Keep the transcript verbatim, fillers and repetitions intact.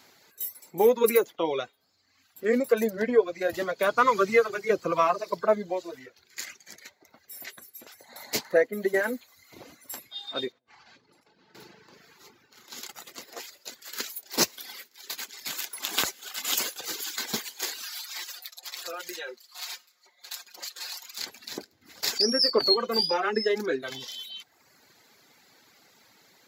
बहुत वधिया स्टॉल है। ये नहीं कली वीडियो वधिया, जे मैं कहता ना वधिया तो वधिया, सलवार का कपड़ा भी बहुत वधिया। सेकंड डिजाइन आ देखो, थर्ड डिजाइन इनदे च घट्टो घट्ट तुहानूं बारह डिजाइन मिल जाएंगे।